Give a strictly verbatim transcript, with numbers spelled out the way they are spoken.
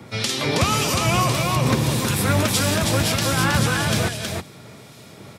Whoa, whoa, whoa. I feel my temperature rising.